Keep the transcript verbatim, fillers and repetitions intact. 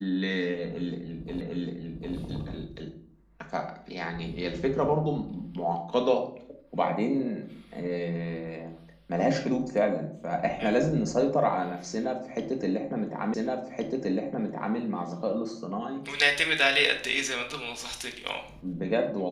ل ال ال ال ال ال ال ال ال ف يعني هي الفكرة برضه م معقّدة، وبعدين آآ ما لهاش حدود فعلًا، فإحنا لازم نسيطر على نفسنا في حتّة اللي إحنا نتعامل في حتّة اللي إحنا نتعامل مع الذكاء الاصطناعي ونعتمد عليه قد إيه زي ما أنت ما نصحتني، آه. بجد و